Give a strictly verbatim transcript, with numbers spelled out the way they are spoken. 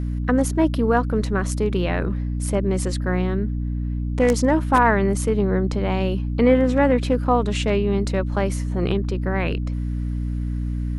"I must make you welcome to my studio," said Missus Graham. "There is no fire in the sitting room today, and it is rather too cold to show you into a place with an empty grate."